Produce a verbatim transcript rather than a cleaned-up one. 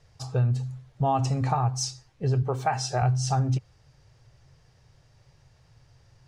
husband, Martin Katz, is a professor at San Diego